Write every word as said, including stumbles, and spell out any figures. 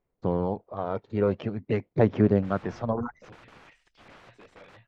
と、あー、黄色い宮でっかい宮殿があって、その裏にですよね。